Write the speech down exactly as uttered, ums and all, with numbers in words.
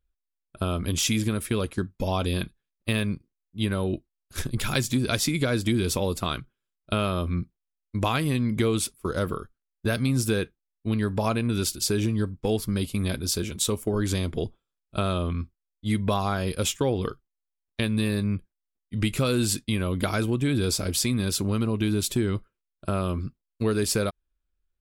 Um, and she's going to feel like you're bought in. And, you know, guys do, I see guys do this all the time. Um, buy-in goes forever. That means that when you're bought into this decision, you're both making that decision. So for example, um, you buy a stroller, and then because, you know, guys will do this. I've seen this. Women will do this too. Um, where they said,